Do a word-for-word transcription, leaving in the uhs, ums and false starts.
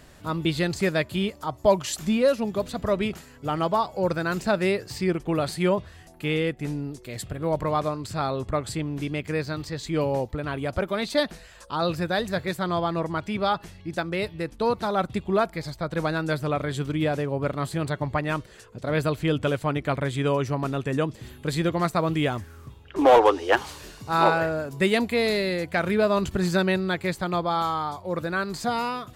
amb vigència d'aquí a pocs dies, un cop s'aprovi la nova ordenança de circulació que, que es preveu aprovar doncs, el pròxim dimecres en sessió plenària. Per conèixer els detalls d'aquesta nova normativa i també de tot l'articulat que s'està treballant des de la regidoria de Governació, ens acompanya a través del fil telefònic el regidor Joan Manel Telló. Regidor, com està? Bon dia. Molt bon dia. Uh, dèiem que, que arriba doncs, precisament aquesta nova ordenança.